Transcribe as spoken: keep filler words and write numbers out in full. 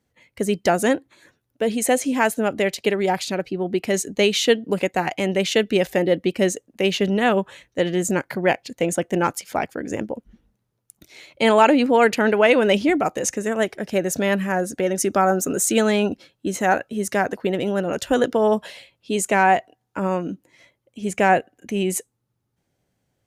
because he doesn't. But he says he has them up there to get a reaction out of people because they should look at that and they should be offended because they should know that it is not correct. Things like the Nazi flag, for example. And a lot of people are turned away when they hear about this because they're like, okay, this man has bathing suit bottoms on the ceiling. He's had, he's got the Queen of England on a toilet bowl. He's got, um, he's got these